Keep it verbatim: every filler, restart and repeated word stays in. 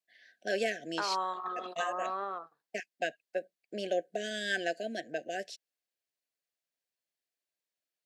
เราอยากมีอ๋อ ชีวิตแบบว่าแบบ อยากแบบ แบบมีรถบ้าน แล้วก็เหมือนแบบว่า ข